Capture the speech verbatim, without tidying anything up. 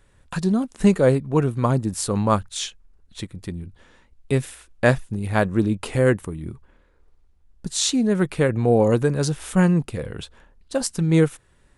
I do not think I would have minded so much," she continued, "if Ethne had really cared for you. But she never cared more than as a friend cares, just a mere